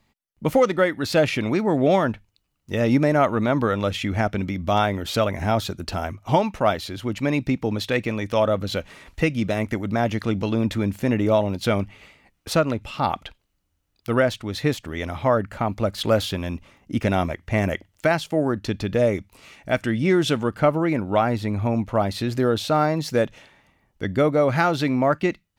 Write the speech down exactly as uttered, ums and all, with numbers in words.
Before the Great Recession, we were warned. Yeah, you may not remember unless you happen to be buying or selling a house at the time. Home prices, which many people mistakenly thought of as a piggy bank that would magically balloon to infinity all on its own, suddenly popped. The rest was history and a hard, complex lesson in economic panic. Fast forward to today. After years of recovery and rising home prices, there are signs that the go-go housing market